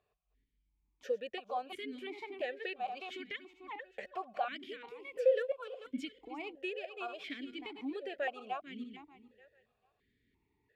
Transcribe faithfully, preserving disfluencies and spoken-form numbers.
ছবিতে কনসেন্ট্রেশন ক্যাম্পের দৃশ্যটা এত গা ঘেঁষে ছিল যে কয়েকদিন আমি শান্তিতে ঘুমোতে পারিনি।